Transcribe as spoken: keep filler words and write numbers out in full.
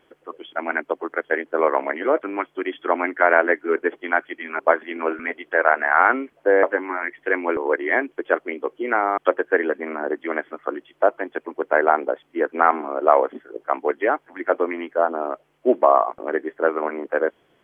totuși rămâne în topul preferințelor românilor. Sunt mulți turiști români care aleg destinații din bazinul mediteranean. Avem extremul Orient, special cu Indochina. Toate țările din regiune sunt solicitate, începând cu Thailanda, Vietnam, Laos, Cambodgia. Republica Dominicană, Cuba înregistrează un interes